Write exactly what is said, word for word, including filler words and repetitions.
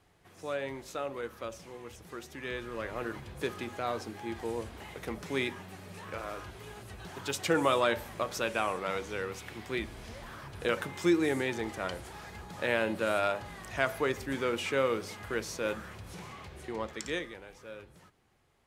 Playing Soundwave Festival, which the first two days were like one hundred fifty thousand people, a complete, uh, it just turned my life upside down when I was there. It was a complete, you know, completely amazing time. And uh, halfway through those shows, Chris said, "Do you want the gig?" And I said,